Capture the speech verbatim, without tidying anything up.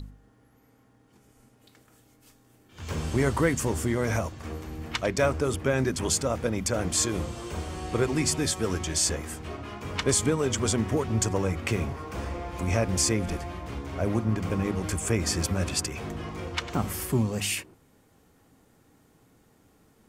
We are grateful for your help. I doubt those bandits will stop anytime soon, but at least this village is safe. This village was important to the late king. If we hadn't saved it, I wouldn't have been able to face His Majesty. How foolish.